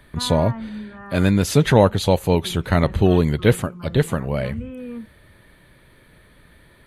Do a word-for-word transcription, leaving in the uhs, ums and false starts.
Arkansas, and then the Central Arkansas folks are kind of pulling the different a different way.